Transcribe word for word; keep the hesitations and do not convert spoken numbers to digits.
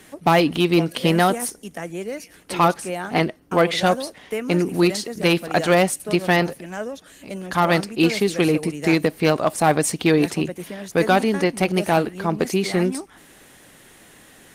by giving keynotes, talks, and workshops in which they've addressed different current issues related to the field of cybersecurity. Regarding the technical competitions,